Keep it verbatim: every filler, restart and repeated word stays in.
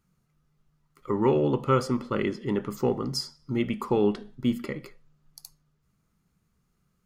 A role a person plays in a performance may be called beefcake.